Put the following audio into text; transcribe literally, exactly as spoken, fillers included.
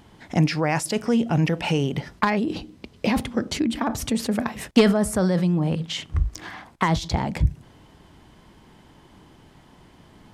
and drastically underpaid. I have to work two jobs to survive. Give us a living wage. Hashtag